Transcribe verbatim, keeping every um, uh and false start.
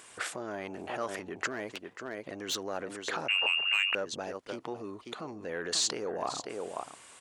fine and healthy to drink, and there's a lot of cop up by people who come there to stay a while.